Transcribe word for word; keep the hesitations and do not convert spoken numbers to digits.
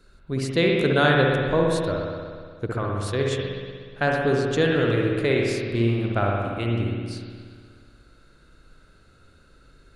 We stayed the night at the posta. The conversation, as was generally the case, being about the Indians.